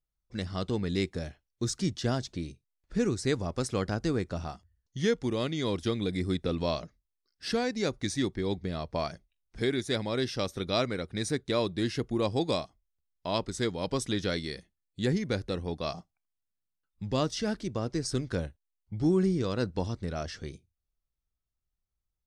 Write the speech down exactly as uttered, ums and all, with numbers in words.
अपने हाथों में लेकर उसकी जांच की, फिर उसे वापस लौटाते हुए कहा, यह पुरानी और जंग लगी हुई तलवार शायद ही अब किसी उपयोग में आ पाए, फिर इसे हमारे शास्त्रागार में रखने से क्या उद्देश्य पूरा होगा? आप इसे वापस ले जाइए, यही बेहतर होगा। बादशाह की बातें सुनकर बूढ़ी औरत बहुत निराश हुई।